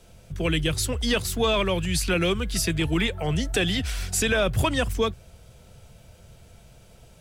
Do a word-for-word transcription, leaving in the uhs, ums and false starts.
Pour les garçons, hier soir, lors du slalom qui s'est déroulé en Italie, c'est la première fois